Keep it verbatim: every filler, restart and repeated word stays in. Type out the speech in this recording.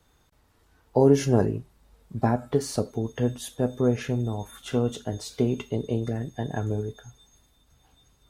Originally, Baptists supported separation of church and state in England and America.